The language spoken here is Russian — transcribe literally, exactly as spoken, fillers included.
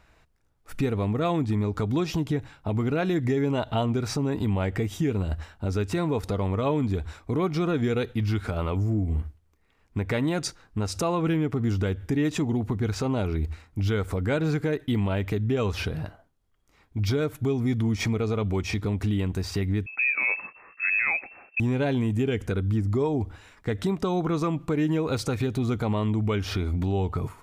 В первом раунде мелкоблочники обыграли Гевина Андерсона и Майка Хирна, а затем во втором раунде Роджера Вера и Джихана Ву. Наконец, настало время побеждать третью группу персонажей – Джеффа Гарзика и Майка Белшея. Джефф был ведущим разработчиком клиента Segwit. Генеральный директор BitGo каким-то образом принял эстафету за команду больших блоков.